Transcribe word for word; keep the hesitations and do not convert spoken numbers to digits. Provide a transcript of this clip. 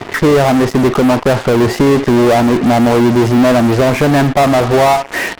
écrire, à me laisser des commentaires sur le site ou à m'envoyer des emails en me disant je n'aime pas ma voix,